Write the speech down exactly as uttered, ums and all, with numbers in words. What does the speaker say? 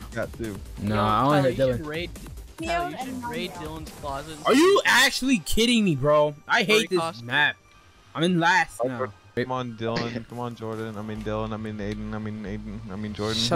Got two. No, Yo, I only heard Dylan. Raid, Tyler, you should raid Dylan's closet. Are you actually kidding me, bro? I hate this costume. map. I'm in last now. Come on, Dylan. Come on, Jordan. I mean, Dylan. I mean, Aiden. I mean, Aiden. I mean, Jordan. Shut